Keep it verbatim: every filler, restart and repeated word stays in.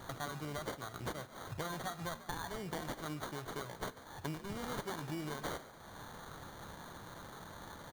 I gotta do that now. So, we're gonna talk about adding density to your field. And the easiest way to do this